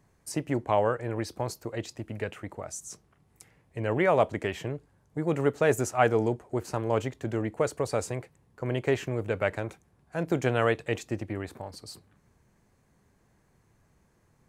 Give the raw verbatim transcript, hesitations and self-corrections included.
C P U power in response to H T T P GET requests. In a real application, we would replace this idle loop with some logic to do request processing, communication with the backend, and to generate H T T P responses.